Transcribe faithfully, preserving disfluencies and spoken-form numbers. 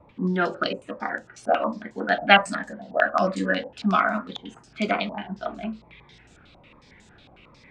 no place to park. So I'm like, well, that, that's not going to work. I'll do it tomorrow, which is today when I'm filming.